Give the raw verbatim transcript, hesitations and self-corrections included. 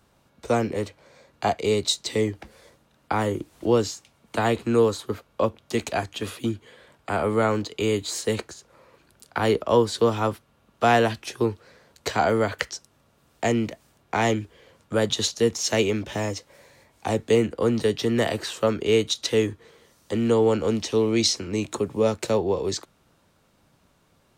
planted at age two. I was diagnosed with optic atrophy at around age six. I also have bilateral cataract and I'm registered sight impaired. I've been under genetics from age two and no one until recently could work out what was